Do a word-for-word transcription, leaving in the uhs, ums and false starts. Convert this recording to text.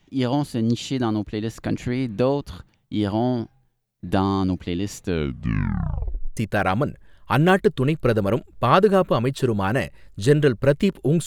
iront se nicher dans nos playlists country, d'autres iront dans nos playlists de... Sitharaman அந்நாட்டு துணைப் பிரதமரும் பாதுகாப்பு அமைச்சருமான ஜெனரல் பிரதீப் ஊங்